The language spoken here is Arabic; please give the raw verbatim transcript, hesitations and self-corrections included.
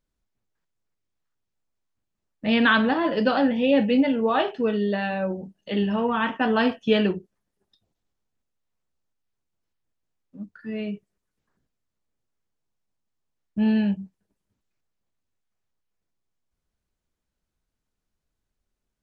هي انا عاملاها الاضاءة اللي هي بين الوايت وال اللي هو عارفة اللايت يلو. اوكي. امم.